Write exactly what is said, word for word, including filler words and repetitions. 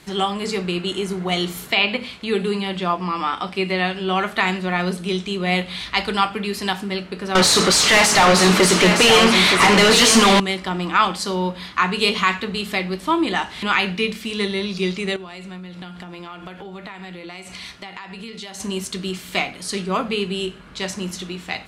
As long as your baby is well fed, you're doing your job, mama. Okay, there are a lot of times where I was guilty, where I could not produce enough milk because I was super stressed, I was in physical pain, and there was just no milk coming out. So Abigail had to be fed with formula. You know, I did feel a little guilty that why is my milk not coming out, but over time I realized that Abigail just needs to be fed. So your baby just needs to be fed.